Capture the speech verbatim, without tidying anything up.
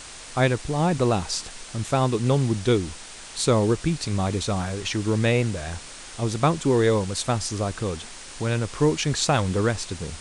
I had applied the last, and found that none would do, so, repeating my desire that she would remain there, I was about to hurry home as fast as I could, when an approaching sound arrested me.